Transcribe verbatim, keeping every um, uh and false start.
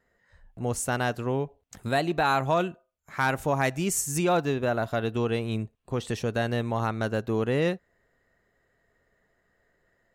مستند رو، ولی به هر حال حرف و حدیث زیاده بالاخره دوره این کشته شدن محمد دوره.